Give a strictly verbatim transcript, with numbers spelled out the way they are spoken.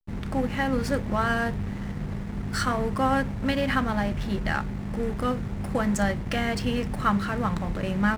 กูแค่รู้สึกว่าเขาก็ไม่ได้ทำอะไรผิดอ่ะกูก็ควรจะแก้ที่ความคาดหวังของตัวเองมาก